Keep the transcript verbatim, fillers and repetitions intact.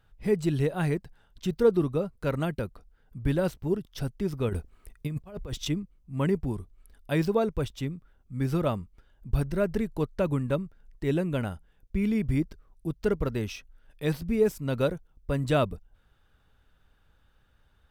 हे जिल्हे आहेत चित्रदुर्ग कर्नाटक, बिलासपूर छत्तीसगढ, इम्फाळ पश्चिम मणिपूर, ऐजवाल पश्चिम मिझोराम, भद्राद्री कोत्तागुंडम तेलंगणा, पीलीभीत उत्तर प्रदेश, एसबीएस नगर पंजाब.